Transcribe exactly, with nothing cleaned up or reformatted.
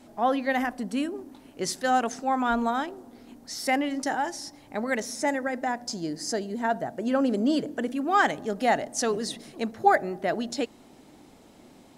All you're going to have to do is fill out a form online, send it into us, and we're going to send it right back to you so you have that. But you don't even need it. But if you want it, you'll get it. So it was important that we take